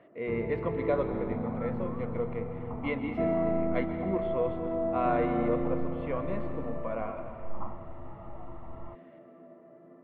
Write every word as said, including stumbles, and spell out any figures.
Eh, es complicado competir contra eso. Yo creo que, bien dices, eh, hay cursos, hay otras opciones como para